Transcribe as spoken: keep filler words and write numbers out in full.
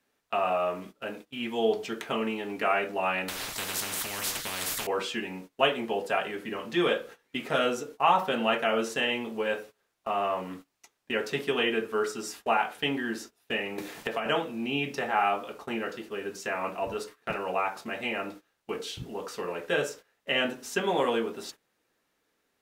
um, an evil draconian guideline that is enforced by Thor shooting lightning bolts at you if you don't do it. Because often, like I was saying with um, the articulated versus flat fingers thing, if I don't need to have a clean articulated sound, I'll just kind of relax my hand, which looks sort of like this. And similarly with the